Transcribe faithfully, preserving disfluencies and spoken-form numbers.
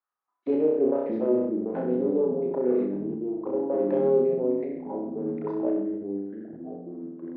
Tiene plumas que son a menudo muy coloridas, con un marcado dimorfismo con el pescuezo.